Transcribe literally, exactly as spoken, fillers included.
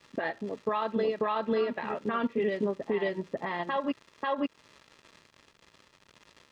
but more broadly, more broadly about non-traditional students and how we how we